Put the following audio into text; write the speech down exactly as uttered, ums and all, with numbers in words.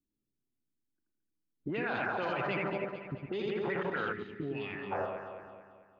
Yeah, so I think big picture,